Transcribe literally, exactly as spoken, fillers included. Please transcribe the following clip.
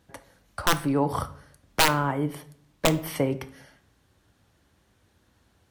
Cofiwch, baedd, benthyg,